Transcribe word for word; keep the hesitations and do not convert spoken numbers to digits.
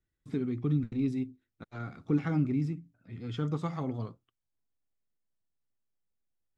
بيكون انجليزي. آه، كل حاجه انجليزي. شايف ده صح ولا غلط؟